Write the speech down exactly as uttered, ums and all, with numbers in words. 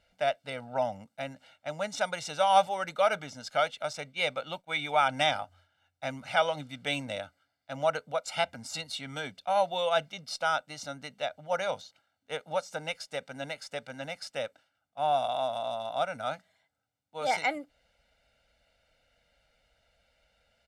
that they're wrong. And and when somebody says, oh, I've already got a business coach, I said, yeah, but look where you are now. And how long have you been there? And what what's happened since you moved? Oh, well, I did start this and did that. What else? What's the next step and the next step and the next step? Oh, I don't know. Well, yeah, and